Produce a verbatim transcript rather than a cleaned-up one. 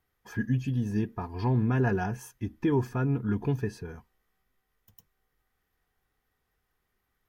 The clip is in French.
fut utilisé par Jean Malalas et Théophane le Confesseur.